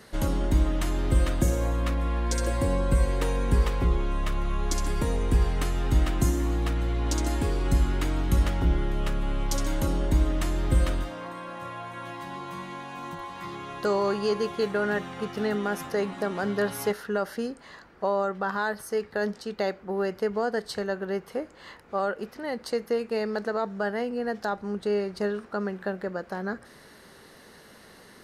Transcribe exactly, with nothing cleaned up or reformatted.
तो ये देखिए डोनट कितने मस्त एकदम अंदर से फ्लफ़ी और बाहर से क्रंची टाइप हुए थे, बहुत अच्छे लग रहे थे और इतने अच्छे थे कि मतलब आप बनाएंगे ना तो आप मुझे ज़रूर कमेंट करके बताना।